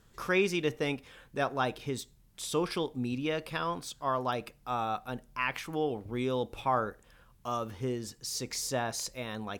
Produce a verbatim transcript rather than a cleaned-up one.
crazy to think that like his social media accounts are like uh, an actual real part of his success and like